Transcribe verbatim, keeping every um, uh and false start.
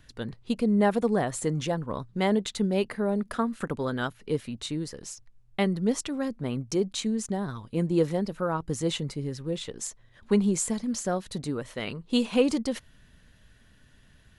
husband, he can nevertheless, in general, manage to make her uncomfortable enough if he chooses. And Mister Redmain did choose now, in the event of her opposition to his wishes. When he set himself to do a thing, he hated to